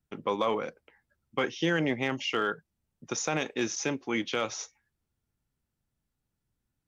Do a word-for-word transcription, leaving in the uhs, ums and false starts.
below it. But here in New Hampshire, the Senate is simply just